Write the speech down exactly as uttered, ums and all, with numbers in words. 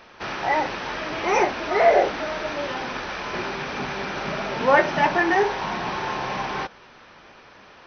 What's happened is